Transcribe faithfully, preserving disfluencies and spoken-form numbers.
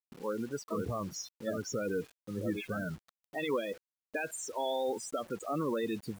or in the Discord. I'm pumped. Yeah. I'm excited. I'm a That'd huge fan. Anyway, that's all stuff that's unrelated to